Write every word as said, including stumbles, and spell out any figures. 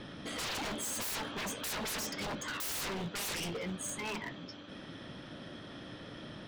itself was almost entirely buried in sand.